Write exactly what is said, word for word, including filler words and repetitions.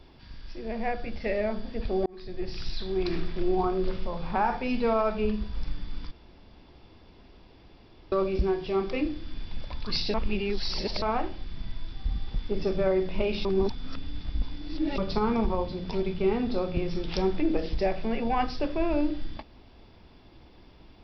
See the happy tail? It belongs to this sweet, wonderful, happy doggy. Doggy's not jumping. It's just me to side. It's a very patient one. More time and holds the food again. Doggy isn't jumping, but definitely wants the food.